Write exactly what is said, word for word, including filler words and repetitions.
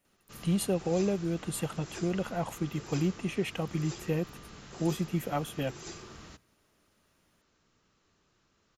Diese Rolle würde sich natürlich auch für die politische Stabilität positiv auswirken.